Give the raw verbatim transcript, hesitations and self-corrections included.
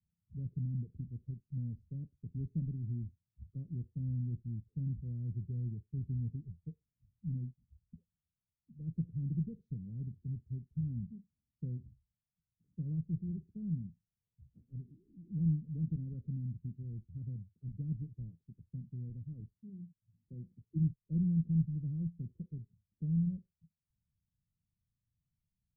recommend that people take small steps. If you're somebody who's got your phone with you twenty-four hours a day, you're sleeping with it, you know, that's a kind of addiction, right? It's going to take time. So start off with little experiments. I mean, one one thing I recommend to people is have a, a gadget box at the front door of the house. Mm. So if anyone comes into the house, they put their phone in it.